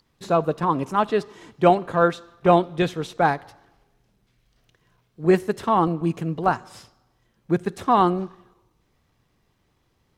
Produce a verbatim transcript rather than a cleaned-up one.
of the tongue. It's not just don't curse, don't disrespect. With the tongue, we can bless. With the tongue,